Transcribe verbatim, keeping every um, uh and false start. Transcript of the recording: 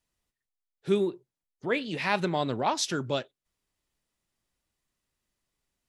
who, great, you have them on the roster, but